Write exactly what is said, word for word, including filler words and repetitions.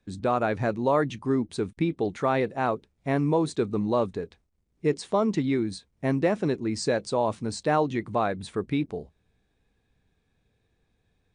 I've had large groups of people try it out and most of them loved it. It's fun to use and definitely sets off nostalgic vibes for people.